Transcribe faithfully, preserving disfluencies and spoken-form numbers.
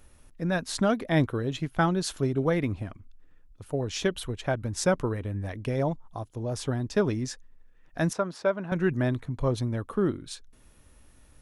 In that snug anchorage he found his fleet awaiting him, the four ships which had been separated in that gale off the Lesser Antilles, and some seven hundred men composing their crews.